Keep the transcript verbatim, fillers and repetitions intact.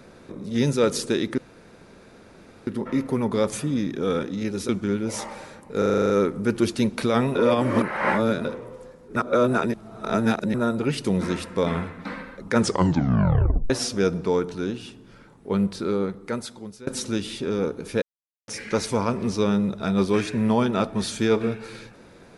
jenseits der Ikonografie äh, jedes Bildes äh, wird durch den Klang äh, eine, eine, eine, eine andere Richtung sichtbar. Ganz andere es werden deutlich und äh, ganz grundsätzlich äh, verändert das Vorhandensein einer solchen neuen Atmosphäre,